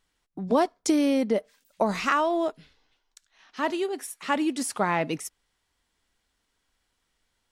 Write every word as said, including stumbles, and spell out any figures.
what did, or how, how do you, ex, how do you describe ex-